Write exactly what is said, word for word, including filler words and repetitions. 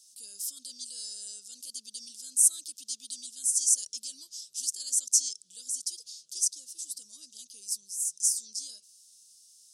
fin deux mille vingt-quatre, début deux mille vingt-cinq et puis début deux mille vingt-six également, juste à la sortie de leurs études. Qu'est-ce qui a fait justement eh bien, qu'ils ont, ils se sont dit euh,